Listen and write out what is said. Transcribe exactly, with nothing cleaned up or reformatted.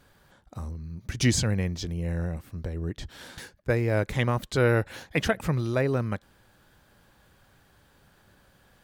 um, producer and engineer from Beirut. They uh, came after a track from Layla Mc.